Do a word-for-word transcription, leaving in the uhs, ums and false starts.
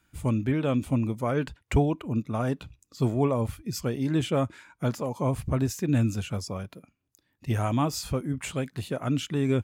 von Bildern von Gewalt, Tod und Leid, sowohl auf israelischer als auch auf palästinensischer Seite. Die Hamas verübt schreckliche Anschläge